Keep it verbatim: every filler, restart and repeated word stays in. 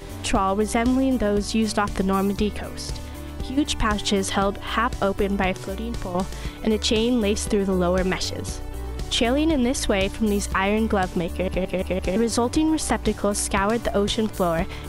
trawl resembling those used off the Normandy coast. Huge pouches held half open by a floating pole and a chain laced through the lower meshes. Trailing in this way from these iron glove makers, the resulting receptacles scoured the ocean floor